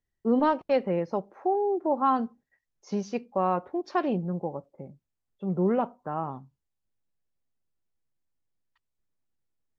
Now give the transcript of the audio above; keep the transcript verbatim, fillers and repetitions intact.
음악에 대해서 풍부한 지식과 통찰이 있는 것 같아. 좀 놀랍다.